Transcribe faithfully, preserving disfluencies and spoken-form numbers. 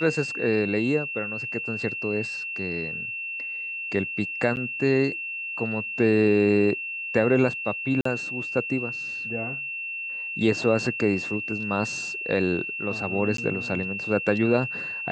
veces eh, leía, pero no sé qué tan cierto es que, que el picante como te, te abre las papilas gustativas Ya. y eso hace que disfrutes más el, los sabores de los Ah, alimentos. O sea, te ayuda